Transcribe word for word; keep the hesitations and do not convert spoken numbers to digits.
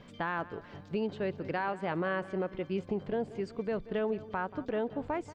estado. vinte e oito graus é a máxima prevista em Francisco Beltrão e Pato Branco faz